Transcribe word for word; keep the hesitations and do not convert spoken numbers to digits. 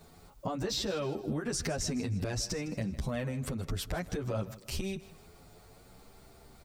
On this show, we're discussing investing and planning from the perspective of key